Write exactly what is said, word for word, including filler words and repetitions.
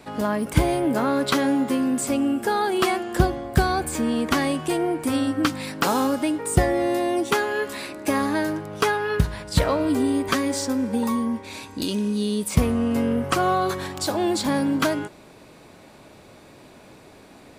來聽我唱段情歌，一曲歌詞太經典，我的真音假音早已太熟練，然而情歌總唱不